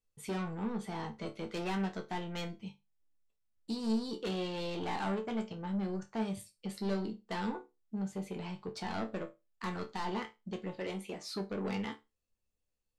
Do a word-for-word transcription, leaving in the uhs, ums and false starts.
¿no? O sea, te, te, te llama totalmente. Y eh, la, ahorita la que más me gusta es Slow It Down. No sé si la has escuchado, pero anótala, de preferencia súper buena.